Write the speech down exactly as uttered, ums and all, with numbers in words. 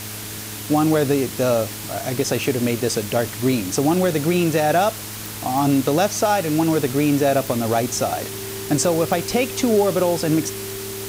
One where the, the, I guess I should have made this a dark green. So one where the greens add up on the left side and one where the greens add up on the right side. And so if I take two orbitals and mix